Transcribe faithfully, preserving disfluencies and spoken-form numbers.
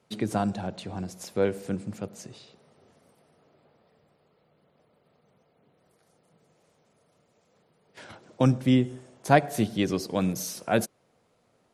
gesandt hat, Johannes zwölf, fünfundvierzig. Und wie zeigt sich Jesus uns? Als